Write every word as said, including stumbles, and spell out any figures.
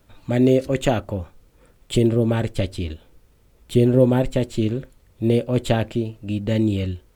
mane ochako chenro mar Churchill. Chenro mar Churchill ne ochaki gi Daniel